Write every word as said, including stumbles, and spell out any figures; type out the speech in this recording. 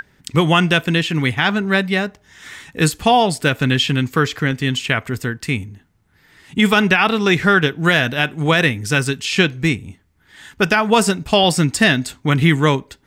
But one definition we haven't read yet is Paul's definition in First Corinthians chapter thirteen. You've undoubtedly heard it read at weddings as it should be. But that wasn't Paul's intent when he wrote